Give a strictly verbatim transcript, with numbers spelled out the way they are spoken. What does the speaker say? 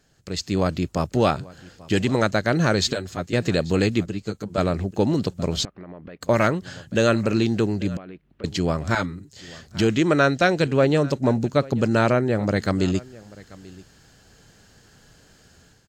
peristiwa di Papua. Jody mengatakan Haris dan Fathia tidak boleh diberi kekebalan hukum untuk merusak nama baik orang dengan berlindung di balik pejuang H A M. Jody menantang keduanya untuk membuka kebenaran yang mereka miliki.